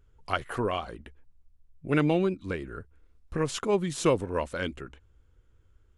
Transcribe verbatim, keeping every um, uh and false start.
I cried, when a moment later Praskovy Sovorov entered.